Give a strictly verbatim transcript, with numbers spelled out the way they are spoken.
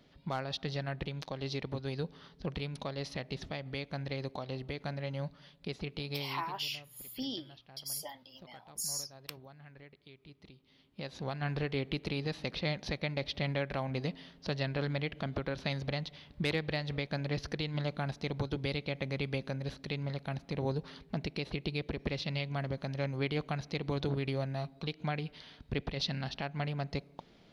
ಭಾಳಷ್ಟು ಜನ dream college ಇರ್ಬೋದು ಇದು. ಸೊ ಡ್ರೀಮ್ ಕಾಲೇಜ್ ಸ್ಯಾಟಿಸ್ಫೈ ಬೇಕಂದರೆ ಇದು ಕಾಲೇಜ್ ಬೇಕಂದರೆ ನೀವು ಕೆ ಸಿ ಟಿಗೆ ಪ್ರಿಪ್ರೇಷನ್ನ ಸ್ಟಾರ್ಟ್ ಮಾಡಿ. ಸೊ ಕಟ್ ಆಫ್ ನೋಡೋದಾದರೆ one hundred eighty three S one hundred eighty three ಇದೆ. ಸೆಕ್ಷನ್ ಸೆಕೆಂಡ್ ಎಕ್ಸ್ಟೆಂಡೆಡ್ ರೌಂಡ್ ಇದೆ. So general merit computer science branch. ಬೇರೆ ಬ್ರಾಂಚ್ ಬೇಕಂದರೆ ಸ್ಕ್ರೀನ್ ಮೇಲೆ ಕಾಣಿಸ್ತಿರ್ಬೋದು, ಬೇರೆ ಕ್ಯಾಟಗರಿ ಬೇಕಂದರೆ ಸ್ಕ್ರೀನ್ ಮೇಲೆ ಕಾಣಿಸ್ತಿರ್ಬೋದು. ಮತ್ತು ಕೆ ಸಿ ಟಿಗೆ ಪ್ರಿಪ್ರೇಷನ್ ಹೇಗೆ ಮಾಡಬೇಕಂದ್ರೆ ಒಂದು ವಿಡಿಯೋ ಕಾಣಿಸ್ತಿರ್ಬೋದು, ವಿಡಿಯೋನ ಕ್ಲಿಕ್ ಮಾಡಿ ಪ್ರಿಪ್ರೇಷನ್ನ ಸ್ಟಾರ್ಟ್ ಮಾಡಿ. ಮತ್ತು